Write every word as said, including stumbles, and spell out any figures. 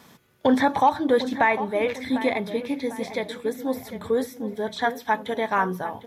Unterbrochen durch die beiden Weltkriege entwickelte sich der Tourismus zum größten Wirtschaftsfaktor der Ramsau.